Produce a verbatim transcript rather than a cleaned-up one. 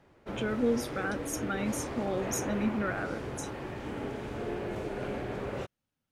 Gerbils, rats, mice, holes, and even rabbits.